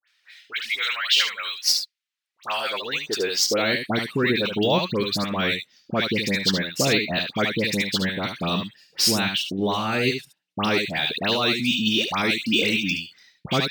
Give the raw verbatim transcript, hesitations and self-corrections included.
If you go to my show notes, I'll have a link to this. But I, I created a blog post on my Podcast Anchorman site at podcastanchorman.com slash live iPad, L I V E I P A D.